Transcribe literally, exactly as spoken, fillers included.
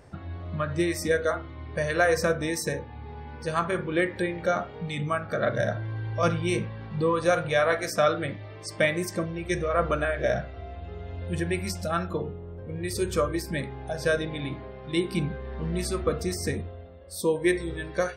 मध्य Asia का पहला ऐसा देश है जहां पे बुलेट ट्रेन का निर्माण करा गया और ये दो हज़ार ग्यारह के साल में स्पेनिश कंपनी के द्वारा बनाया गया। उज्बेकिस्तान को उन्नीस सौ चौबीस में आज़ादी मिली, लेकिन उन्नीस सौ पच्चीस से सोवियत यूनियन का